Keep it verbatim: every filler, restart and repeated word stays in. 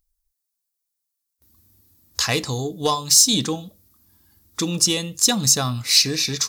抬头望隙中，中间将相时时处。